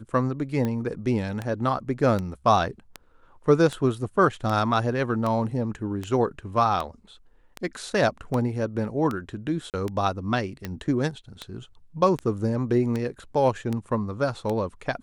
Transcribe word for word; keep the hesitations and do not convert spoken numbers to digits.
from the beginning that Ben had not begun the fight, for this was the first time I had ever known him to resort to violence, except when he had been ordered to do so by the mate in two instances, both of them being the expulsion from the vessel of Captain